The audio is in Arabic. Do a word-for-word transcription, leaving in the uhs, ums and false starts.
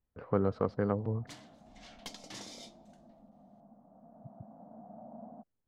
فل أساسي الأخبار.